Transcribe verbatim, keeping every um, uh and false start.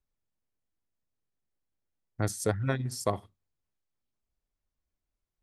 هسه هاي صح.